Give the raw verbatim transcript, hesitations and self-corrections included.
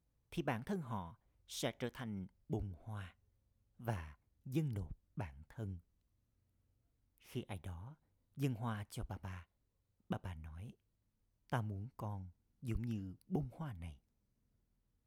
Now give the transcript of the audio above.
thì bản thân họ sẽ trở thành bông hoa và dâng nộp bản thân. Khi ai đó dâng hoa cho bà bà, bà bà nói, ta muốn con giống như bông hoa này.